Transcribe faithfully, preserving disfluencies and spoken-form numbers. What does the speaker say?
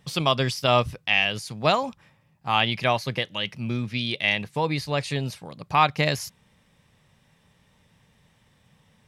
some other stuff as well. Uh, you can also get like movie and phobia selections for the podcast.